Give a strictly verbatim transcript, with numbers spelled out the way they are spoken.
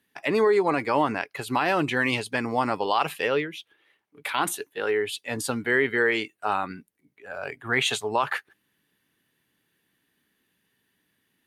anywhere you want to go on that, because my own journey has been one of a lot of failures, constant failures, and some very, very um, uh, gracious luck.